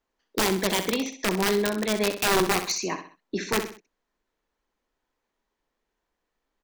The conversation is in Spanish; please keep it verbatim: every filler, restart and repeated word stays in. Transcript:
La emperatriz tomó el nombre de Eudoxia y fue